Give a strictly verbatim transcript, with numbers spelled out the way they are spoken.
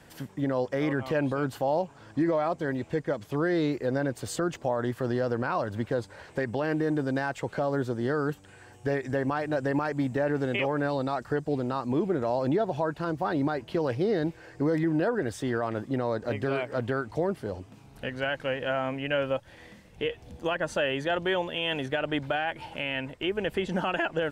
you know, eight or ten birds fall. You go out there and you pick up three, and then it's a search party for the other mallards because they blend into the natural colors of the earth. They, they might not, they might be deader than a doornail and not crippled and not moving at all, and you have a hard time finding. You might kill a hen where you're never going to see her on a, you know, a, a exactly. dirt a dirt cornfield. Exactly. Um, you know, the it like I say, he's got to be on the end. He's got to be back, and even if he's not out there